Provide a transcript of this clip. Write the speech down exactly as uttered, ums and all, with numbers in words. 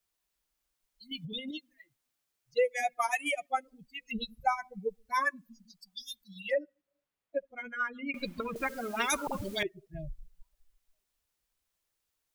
ई घृणित है जे व्यापारी अपन उचित हिस्साक भुगतान सुनिश्चित लेल प्रणालीक दोषक लाभ उठबैत छथि।